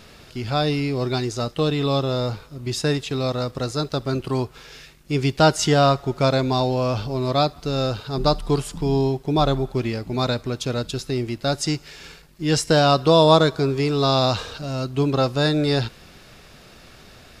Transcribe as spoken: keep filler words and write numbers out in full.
Chihai, organizatorilor, bisericilor prezente pentru invitația cu care m-au onorat. Am dat curs cu, cu mare bucurie, cu mare plăcere acestei invitații. Este a doua oară când vin la Dumbrăveni.